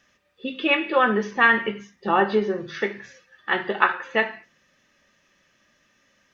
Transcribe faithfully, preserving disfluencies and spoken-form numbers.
He came to understand its dodges and tricks and to accept